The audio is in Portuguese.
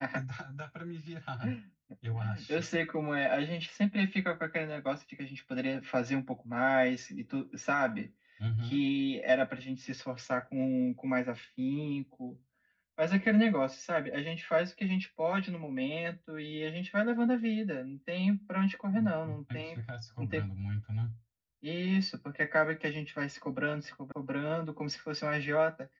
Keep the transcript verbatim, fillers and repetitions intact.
Dá, dá pra me virar, eu Eu acho. sei como é. A gente sempre fica com aquele negócio de que a gente poderia fazer um pouco mais e tu sabe? Uhum. Que era pra gente se esforçar com com mais afinco. Mas é aquele negócio, sabe? A gente faz o que a gente pode no momento e a gente vai levando a vida. Não tem pra onde correr não, Não não tem que tem ficar se não tem cobrando muito, né? Isso, porque acaba que a gente vai se cobrando, se cobrando, como se fosse um agiota.